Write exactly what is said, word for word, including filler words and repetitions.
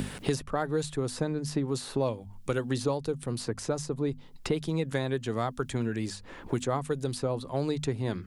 His progress to ascendancy was slow, but it resulted from successively taking advantage of opportunities which offered themselves only to him.